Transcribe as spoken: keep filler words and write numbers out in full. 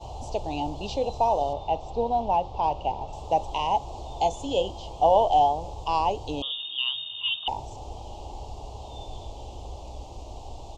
Instagram, be sure to follow at School and Life Podcast. That's at S C H O O L I N.